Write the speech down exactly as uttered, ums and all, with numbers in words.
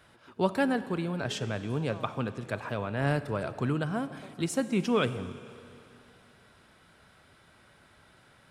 وكان الكوريون الشماليون يذبحون تلك الحيوانات ويأكلونها لسد جوعهم.